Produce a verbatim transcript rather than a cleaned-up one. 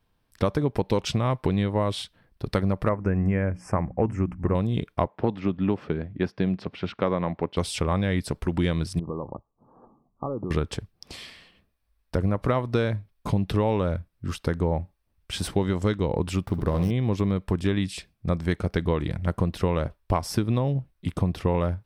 Dlatego potoczna, ponieważ to tak naprawdę nie sam odrzut broni, a podrzut lufy jest tym, co przeszkadza nam podczas strzelania i co próbujemy zniwelować. Ale do rzeczy. Tak naprawdę kontrolę już tego przysłowiowego odrzutu broni możemy podzielić na dwie kategorie. Na kontrolę pasywną i kontrolę